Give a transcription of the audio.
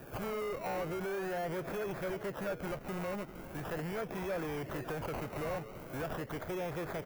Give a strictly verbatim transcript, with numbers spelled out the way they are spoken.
à vélo ou en voiture, il fallait continuer à toujours tout le monde. Il fallait mieux accueillir les piétons, ça fait peur. Là c'était très dangereux.